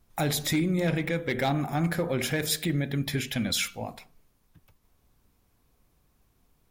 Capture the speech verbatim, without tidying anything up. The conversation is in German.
Als Zehnjährige begann Anke Olszewski mit dem Tischtennissport.